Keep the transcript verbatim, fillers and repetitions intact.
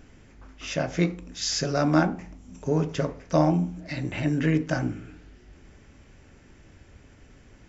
Shaffiq Selamat, Goh Chok Tong and Henry Tan